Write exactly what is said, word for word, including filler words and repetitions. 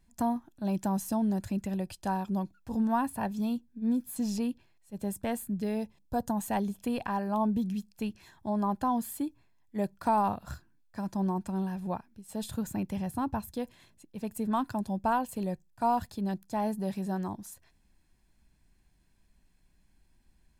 tant l'intention de notre interlocuteur. Donc, pour moi, ça vient mitiger cette espèce de potentialité à l'ambiguïté. On entend aussi le corps quand on entend la voix. Puis ça, je trouve ça intéressant parce que, effectivement, quand on parle, c'est le corps qui est notre caisse de résonance.